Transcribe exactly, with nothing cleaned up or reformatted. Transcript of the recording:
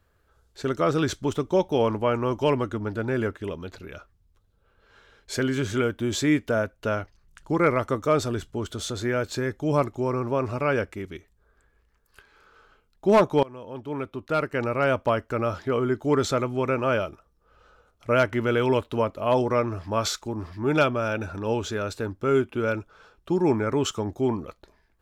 Sillä kansallispuiston koko on vain noin kolmekymmentäneljä kilometriä. Selitys löytyy siitä, että Kurenrahkan kansallispuistossa sijaitsee Kuhankuonon vanha rajakivi. Kuhankuono on tunnettu tärkeänä rajapaikkana jo yli kuudensadan vuoden ajan. Rajakivelle ulottuvat Auran, Maskun, Mynämäen, Nousiaisten, Pöytyän, Turun ja Ruskon kunnat.